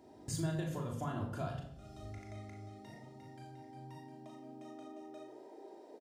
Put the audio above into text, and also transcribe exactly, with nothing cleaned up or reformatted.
This method for the final cut.